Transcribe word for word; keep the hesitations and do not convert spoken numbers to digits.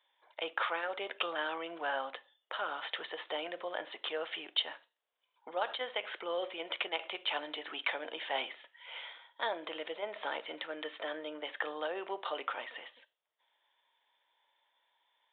A crowded, glowering world, path to a sustainable and secure future. Rogers explores the interconnected challenges we currently face and delivers insight into understanding this global polycrisis.